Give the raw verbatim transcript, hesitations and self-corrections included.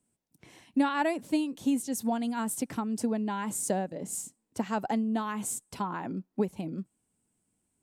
You know, I don't think he's just wanting us to come to a nice service, to have a nice time with him.